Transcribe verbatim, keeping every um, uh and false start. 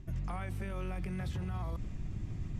I feel like an astronaut.